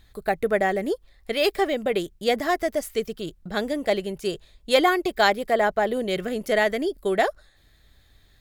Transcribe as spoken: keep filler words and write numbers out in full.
కు కట్టుబడాలని, రేఖ వెంబడి యథాతథ స్థితికి భంగం కలిగించే ఎలాంటి కార్యకలాపాలు నిర్వహించరాదని కూడా